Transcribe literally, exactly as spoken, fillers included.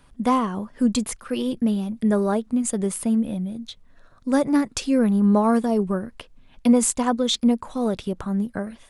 Thou, who didst create man in the likeness of the same image, let not tyranny mar thy work, and establish inequality upon the earth.